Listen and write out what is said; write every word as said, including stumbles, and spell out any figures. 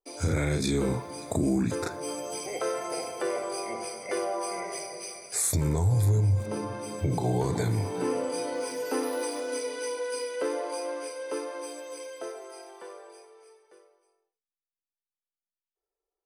Радио Культ. С Новым годом!